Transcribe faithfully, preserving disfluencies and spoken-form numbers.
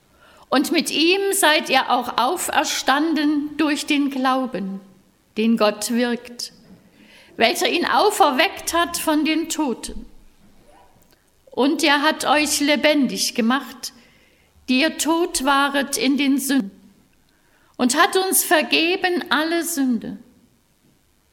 Und mit ihm seid ihr auch auferstanden durch den Glauben, den Gott wirkt, welcher ihn auferweckt hat von den Toten. Und er hat euch lebendig gemacht, die ihr tot waret in den Sünden, und hat uns vergeben alle Sünde.